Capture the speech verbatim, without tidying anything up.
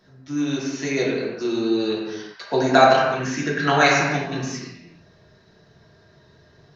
de ser de, de qualidade reconhecida que não é assim tão conhecido.